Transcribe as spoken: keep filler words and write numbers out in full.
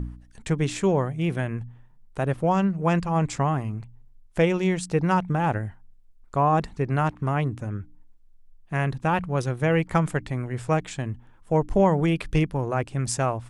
To be sure, even, that if one went on trying, failures did not matter. God did not mind them. And that was a very comforting reflection for poor weak people like himself,